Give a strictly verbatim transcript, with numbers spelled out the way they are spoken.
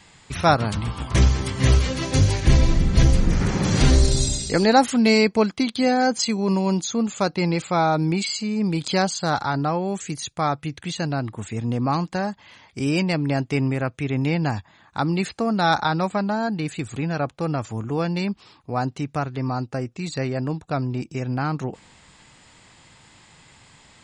farany. Amin'ny alafiny politika tsy honohony intsony fa tena efa misy mikasa anao fitsipaham-pitokisana ny governemanta eny amin'ny anteny meram-pirenena amin'ny fotoana anaovana ny fivoriana ra-potoana voalohany ho anty parlemanta ity izay hanomboka amin'ny herinandro